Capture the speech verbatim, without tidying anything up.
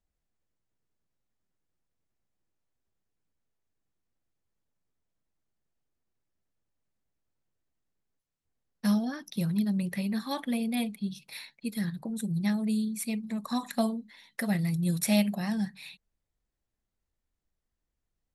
Đó kiểu như là mình thấy nó hot lên này thì thi thoảng nó cũng rủ nhau đi xem nó có hot không, cơ bản là nhiều trend quá rồi.